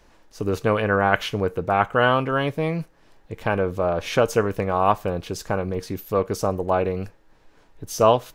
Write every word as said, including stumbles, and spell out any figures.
So there's no interaction with the background or anything. It kind of uh, shuts everything off, and it just kind of makes you focus on the lighting itself.